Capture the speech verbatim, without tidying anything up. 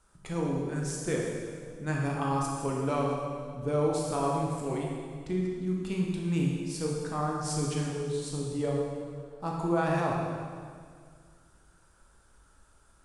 Cold and stiff, never asked for love, though starving for it, till you came to me, so kind, so generous, so dear. How could I help?